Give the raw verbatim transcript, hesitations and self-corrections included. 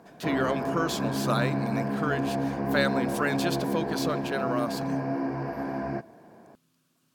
to your own personal site and encourage family and friends just to focus on generosity.